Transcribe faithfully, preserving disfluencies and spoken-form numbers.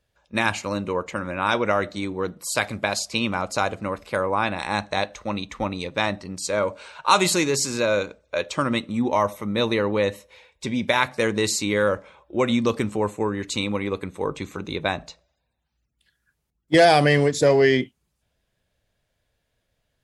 National Indoor Tournament. I would argue we're the second best team outside of North Carolina at that twenty twenty event. And so obviously this is a, a tournament you are familiar with. To be back there this year, what are you looking for for your team? What are you looking forward to for the event? Yeah, I mean, so we